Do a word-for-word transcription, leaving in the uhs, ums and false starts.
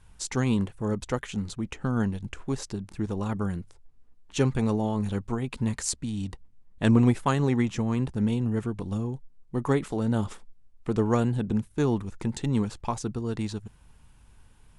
Strained for obstructions, we turned and twisted through the labyrinth, jumping along at a breakneck speed, and when we finally rejoined the main river below, were grateful enough, for the run had been filled with continuous possibilities of